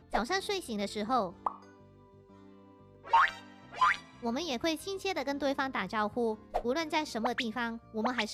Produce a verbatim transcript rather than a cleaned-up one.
早上睡醒的时候，我们也会亲切的跟对方打招呼，无论在什么地方，我们还是